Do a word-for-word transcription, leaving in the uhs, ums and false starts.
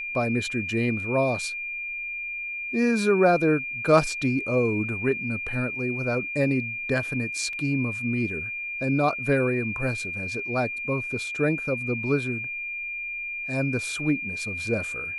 by Mister James Ross. It is a rather gusty ode, written apparently without any definite scheme of meter, and not very impressive, as it lacks both the strength of the blizzard and the sweetness of zephyr.